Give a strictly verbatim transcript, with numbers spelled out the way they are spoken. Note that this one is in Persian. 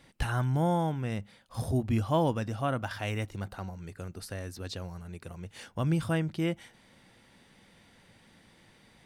تمام خوبی ها و بدی ها را به خیریت ما تمام میکنه. دوستای عزیز و جوانان گرامی، و میخوایم که